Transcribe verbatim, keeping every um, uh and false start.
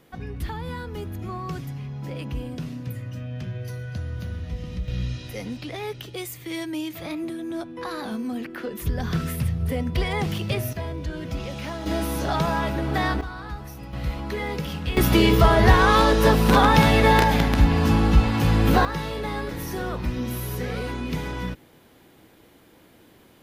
Abenteuer mit Mut beginnt. Denn Glück ist für mich, wenn du nur einmal kurz lachst. Denn Glück ist, wenn du dir keine Sorgen mehr machst. Glück ist die vor lauter Freude weinen zum Singen.